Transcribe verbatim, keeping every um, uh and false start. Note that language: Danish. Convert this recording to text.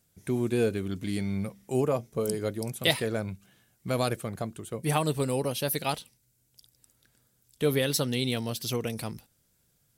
Du vurderede, at det ville blive en otter på Edgar Johnson-skalaen. Ja. Hvad var det for en kamp, du så? Vi havnede på en otter, så jeg fik ret. Det var vi alle sammen enige om os, der så den kamp.